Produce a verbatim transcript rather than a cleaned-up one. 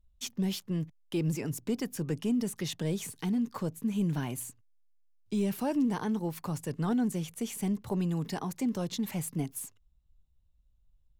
nicht möchten, geben Sie uns bitte zu Beginn des Gesprächs einen kurzen Hinweis. Ihr folgender Anruf kostet neunundsechzig Cent pro Minute aus dem deutschen Festnetz.